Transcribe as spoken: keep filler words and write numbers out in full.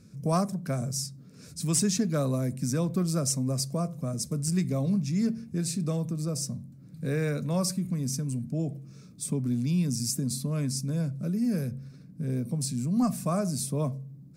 quatro casas. Se você chegar lá e quiser autorização das quatro casas para desligar um dia, eles te dão autorização. É, nós que conhecemos um pouco sobre linhas, extensões, né? Ali é, é como se diz, uma fase só.